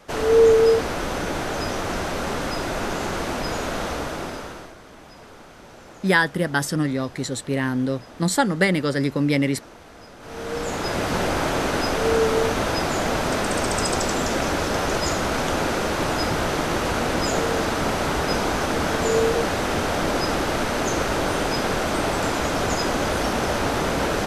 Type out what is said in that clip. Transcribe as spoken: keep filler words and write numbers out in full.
Gli altri abbassano gli occhi sospirando. Non sanno bene cosa gli conviene rispondere.